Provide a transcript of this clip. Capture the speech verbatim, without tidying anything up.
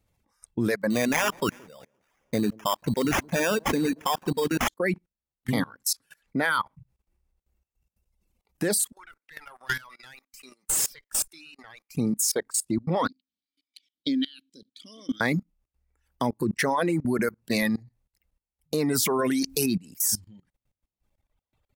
living in Applesville. And he talked about his parents, and he talked about his great-parents. Now, this would have been around nineteen sixty, nineteen sixty-one. And at the time, Uncle Johnny would have been in his early eighties. Mm-hmm.